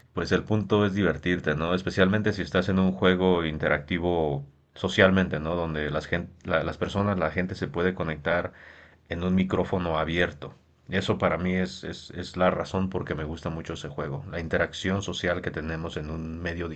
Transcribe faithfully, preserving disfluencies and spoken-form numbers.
Pues el punto es divertirte, ¿no? Especialmente si estás en un juego interactivo socialmente, ¿no? Donde las gen- la- las personas, la gente se puede conectar en un micrófono abierto. Eso para mí es, es, es la razón por que me gusta mucho ese juego, la interacción social que tenemos en un medio